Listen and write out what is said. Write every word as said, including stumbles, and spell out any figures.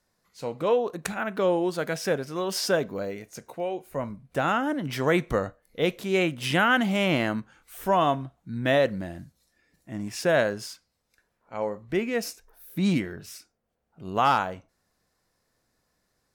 So go, it kind of goes, like I said, it's a little segue. It's a quote from Don Draper, a k a. John Hamm from Mad Men. And he says, our biggest fears lie